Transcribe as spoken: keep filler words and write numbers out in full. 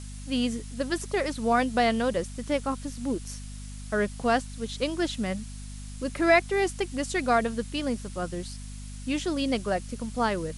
These, the visitor is warned by a notice to take off his boots, a request which Englishmen, with characteristic disregard of the feelings of others, usually neglect to comply with.